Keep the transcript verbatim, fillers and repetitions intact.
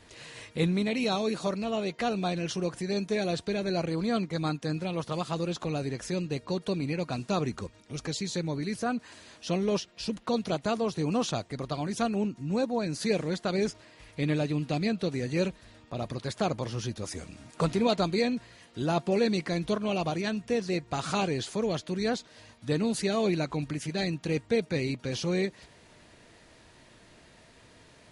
En minería, hoy jornada de calma en el suroccidente a la espera de la reunión que mantendrán los trabajadores con la dirección de Coto Minero Cantábrico. Los que sí se movilizan son los subcontratados de UNOSA, que protagonizan un nuevo encierro, esta vez en el ayuntamiento de ayer, para protestar por su situación. Continúa también la polémica en torno a la variante de Pajares. Foro Asturias denuncia hoy la complicidad entre P P y P S O E